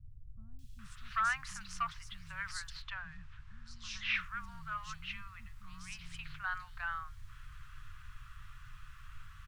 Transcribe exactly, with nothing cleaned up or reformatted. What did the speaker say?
Frying some sausages over a stove was a shriveled old Jew in a greasy flannel gown.